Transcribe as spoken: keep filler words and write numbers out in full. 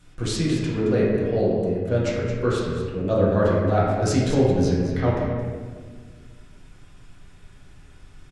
proceeded to relate the whole of the adventure, bursting into another hearty laugh as he told of his encounter.